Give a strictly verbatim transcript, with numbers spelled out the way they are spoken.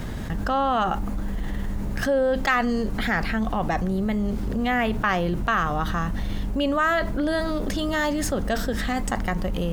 ก็คือการหาทางออกแบบนี้มันง่ายไปหรือเปล่าอะคะมินว่าเรื่องที่ง่ายที่สุดก็คือแค่จัดการตัวเอง